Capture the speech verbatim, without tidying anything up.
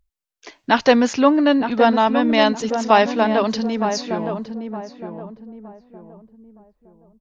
Nach der misslungenen Nach Übernahme der misslungenen mehren sich Zweifel an der Unternehmensführung.